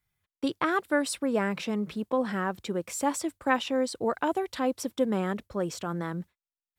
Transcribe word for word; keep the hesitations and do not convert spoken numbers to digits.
The adverse reaction people have to excessive pressures or other types of demand placed on them.